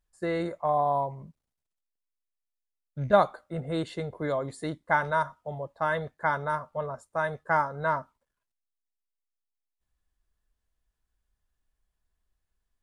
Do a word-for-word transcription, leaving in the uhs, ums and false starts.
say um duck in Haitian Creole. You say kana one more time, kana one last time, kana.